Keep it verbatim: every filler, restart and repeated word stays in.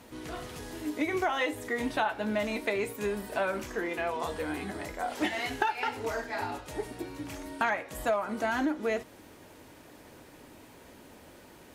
You can probably screenshot the many faces of Karina while doing her makeup. And, and workout. Alright, so I'm done with